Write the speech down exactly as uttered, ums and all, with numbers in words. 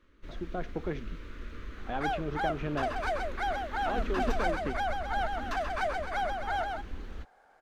Schutnáš po každý. A já většinou říkám, že ne. Ale čo, utekaj si.